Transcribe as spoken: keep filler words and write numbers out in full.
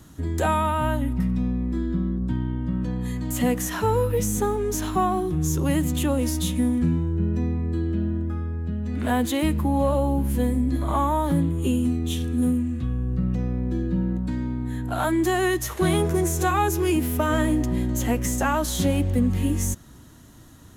dark. Text Horizon's halls with joy's tune, magic woven on each loom. Under twinkling stars we find textile shape in peace.